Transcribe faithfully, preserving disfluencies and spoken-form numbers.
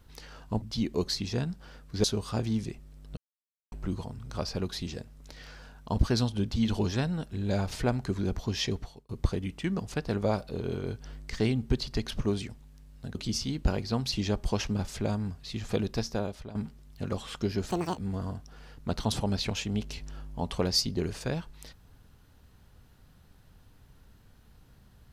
En dioxygène, vous allez se raviver, plus grande, grâce à l'oxygène. En présence de dihydrogène, la flamme que vous approchez auprès du tube, en fait, elle va euh, créer une petite explosion. Donc ici, par exemple, si j'approche ma flamme, si je fais le test à la flamme, lorsque je fais ma, ma transformation chimique entre l'acide et le fer,